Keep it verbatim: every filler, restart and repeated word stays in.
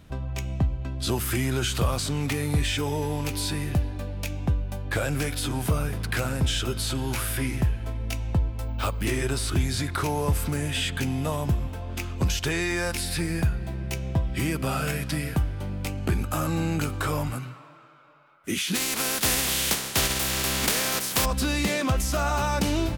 So viele Straßen ging ich ohne Ziel, kein Weg zu weit, kein Schritt zu viel. Hab jedes Risiko auf mich genommen und steh jetzt hier, hier bei dir, bin angekommen. Ich liebe dich, mehr als Worte jemals sagen.